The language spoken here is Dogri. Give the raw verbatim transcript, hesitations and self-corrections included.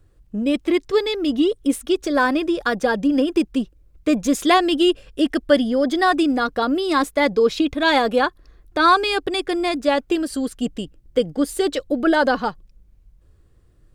नेतृत्व ने मिगी इसगी चलाने दी अजादी नेईं दित्ती ते जिसलै मिगी इक परियोजना दी नाकामी आस्तै दोशी ठर्हाया गेआ तां में अपने कन्नै जैदती मसूस कीती ते गुस्से च उब्बला दा हा।